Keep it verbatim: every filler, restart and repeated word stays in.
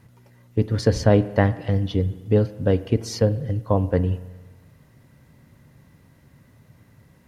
It was a side tank engine built by Kitson and Company.